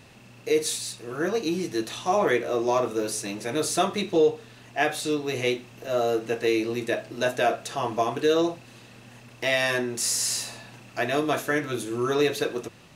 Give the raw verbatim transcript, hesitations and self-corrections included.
it's really easy to tolerate a lot of those things. I know some people absolutely hate uh, that they leave that, left out Tom Bombadil, and I know my friend was really upset with the